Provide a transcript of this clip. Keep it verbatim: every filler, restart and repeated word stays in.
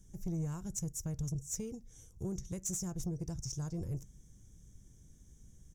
Viele Jahre, seit zweitausendzehn, und letztes Jahr habe ich mir gedacht, ich lade ihn ein.